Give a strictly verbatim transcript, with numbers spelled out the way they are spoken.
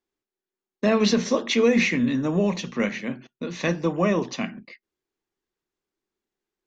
There was a fluctuation in the water pressure that fed the whale tank.